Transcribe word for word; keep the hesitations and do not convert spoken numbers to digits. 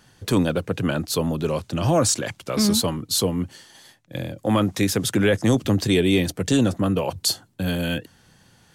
tunga departement som Moderaterna har släppt. Alltså mm. som, som eh, om man till exempel skulle räkna ihop de tre regeringspartiernas mandat eh,